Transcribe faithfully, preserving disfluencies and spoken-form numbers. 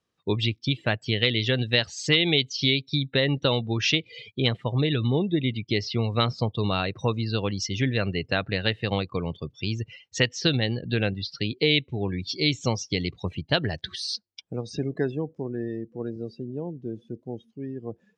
Objectif, attirer les jeunes vers ces métiers qui peinent à embaucher et informer le monde de l'éducation. Vincent Thomas est proviseur au lycée Jules Verne d'Étaples et référent école entreprise. Cette semaine de l'industrie est pour lui essentielle et profitable à tous. Alors c'est l'occasion pour les, pour les enseignants de se construire